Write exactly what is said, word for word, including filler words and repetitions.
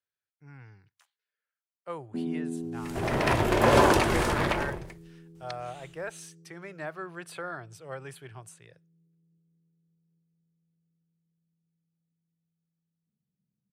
Hmm. Oh, he is not. Uh, I guess Toomey never returns, or at least we don't see it.